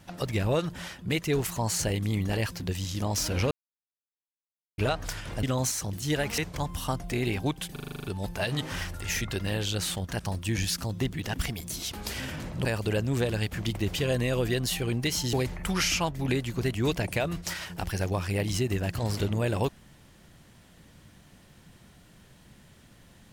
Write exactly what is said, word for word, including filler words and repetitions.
Haute-Garonne, Météo France a émis une alerte de vigilance jaune. Là, la vigilance en direct est empruntée les routes de montagne. Des chutes de neige sont attendues jusqu'en début d'après-midi. Nos frères de la Nouvelle République des Pyrénées reviennent sur une décision qui aurait tout chamboulé du côté du Haut-Acam. Après avoir réalisé des vacances de Noël